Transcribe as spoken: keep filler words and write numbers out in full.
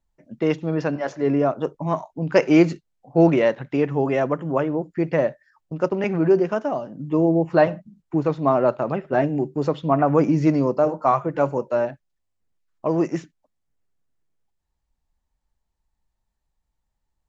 Test में भी संन्यास ले लिया जो, हाँ उनका एज हो गया है, थर्टी एट हो गया है, बट भाई वो फिट है। उनका तुमने एक वीडियो देखा था जो वो फ्लाइंग पुशअप्स मार रहा था? भाई फ्लाइंग पुशअप्स मारना वो इजी नहीं होता, वो काफी टफ होता है। और वो इस